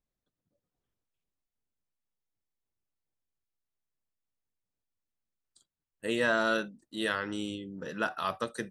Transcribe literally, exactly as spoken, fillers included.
هي يعني لا اعتقد